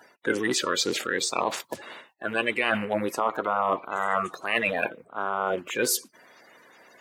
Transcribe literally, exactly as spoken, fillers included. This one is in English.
good resources for yourself. And then again, when we talk about um, planning it, uh, just